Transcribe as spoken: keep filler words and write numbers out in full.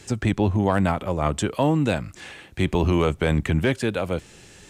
of people who are not allowed to own them, people who have been convicted of a